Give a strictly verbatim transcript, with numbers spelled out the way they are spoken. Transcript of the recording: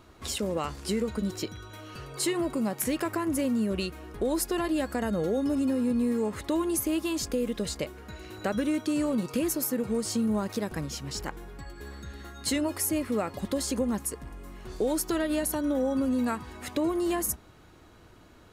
気象はじゅうろくにち、中国が追加関税によりオーストラリアからの大麦の輸入を不当に制限しているとして ダブリューティーオー に提訴する方針を明らかにしました。中国政府は今年ごがつ、オーストラリア産の大麦が不当に安く